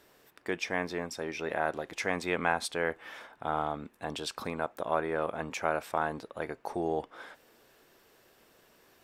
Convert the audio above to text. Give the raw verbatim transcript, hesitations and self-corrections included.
good transients, I usually add like a transient master um, and just clean up the audio and try to find like a cool